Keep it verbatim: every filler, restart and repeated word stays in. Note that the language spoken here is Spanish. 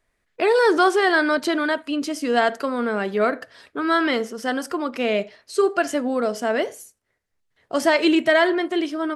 Eran las doce de la noche en una pinche ciudad como Nueva York. No mames, o sea, no es como que súper seguro, ¿sabes? O sea, y literalmente le dije, bueno,